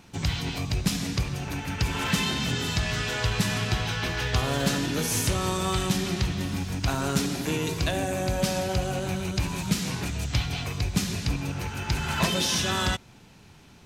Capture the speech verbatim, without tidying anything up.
The sun and the air of a shine.